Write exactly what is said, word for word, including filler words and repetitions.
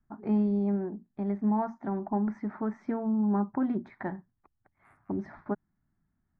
E eles mostram como se fosse uma política, como se fosse